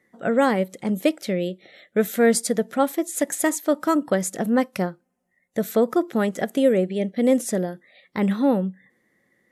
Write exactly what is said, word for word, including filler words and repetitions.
arrived, and victory refers to the Prophet's successful conquest of Mecca, the focal point of the Arabian Peninsula and home